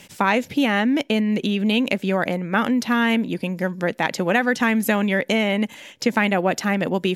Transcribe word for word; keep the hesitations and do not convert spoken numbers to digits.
five p.m. in the evening. If you're in Mountain Time, you can convert that to whatever time zone you're in to find out what time it will be